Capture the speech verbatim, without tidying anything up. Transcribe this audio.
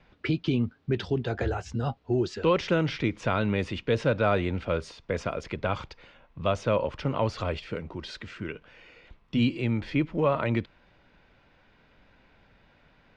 Peking mit runtergelassener Hose. Deutschland steht zahlenmäßig besser da, jedenfalls besser als gedacht. Wasser oft schon ausreicht für ein gutes Gefühl. Die im Februar eingetragenen